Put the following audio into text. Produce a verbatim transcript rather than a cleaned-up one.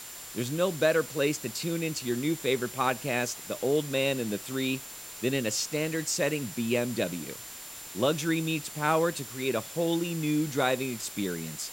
There's no better place to tune into your new favorite podcast, The Old Man and the Three, than in a standard-setting B M W. Luxury meets power to create a wholly new driving experience.